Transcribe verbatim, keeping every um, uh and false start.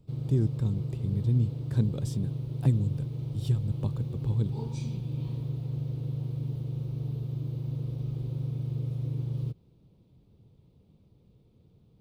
ꯇꯤꯜ ꯀꯥꯡ ꯊꯦꯡꯅꯔꯅꯤ ꯈꯟꯕ ꯑꯁꯤꯅ ꯑꯩꯉꯣꯟꯗ ꯌꯥꯝꯅ ꯄꯥꯈꯠꯄ ꯐꯥꯎꯍꯜꯂꯤ꯫